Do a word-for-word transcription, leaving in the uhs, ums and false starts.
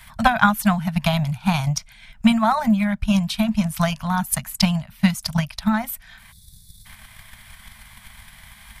although Arsenal have a game in hand. Meanwhile, in European Champions League last sixteen first league ties,